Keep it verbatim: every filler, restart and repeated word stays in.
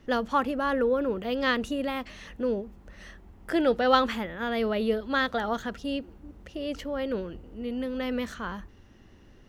แล้วพอที่บ้านรู้ว่าหนูได้งานที่แรกหนูคือหนูไปวางแผนอะไรไว้เยอะมากแล้วอะค่ะพี่พี่ช่วยหนูนิดนึงได้ไหมคะ